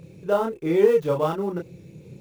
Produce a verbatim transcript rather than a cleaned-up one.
મેદાન એળે જવાનું નથી.